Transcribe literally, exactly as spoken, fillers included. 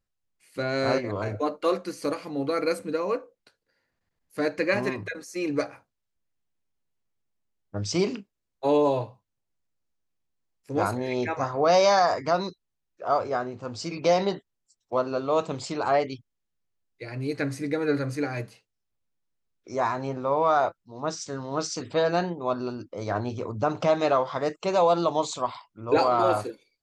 ايوه ايوه. فبطلت الصراحة موضوع الرسم دوت، فاتجهت امم. للتمثيل بقى. تمثيل. اه، في مسرح يعني الجامعة. كهواية جن اه يعني تمثيل جامد، ولا اللي هو تمثيل عادي؟ يعني ايه تمثيل جامد ولا تمثيل عادي؟ يعني اللي هو ممثل ممثل فعلا، ولا ال- يعني قدام كاميرا وحاجات كده، ولا مسرح اللي لا، هو؟ مسرح.